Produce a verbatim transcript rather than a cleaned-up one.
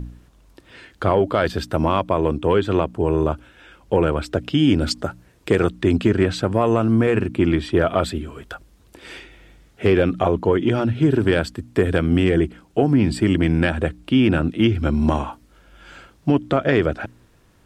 Kaukaisesta maapallon toisella puolella olevasta Kiinasta kerrottiin kirjassa vallan merkillisiä asioita. Heidän alkoi ihan hirveästi tehdä mieli omin silmin nähdä Kiinan ihmemaa, mutta eivät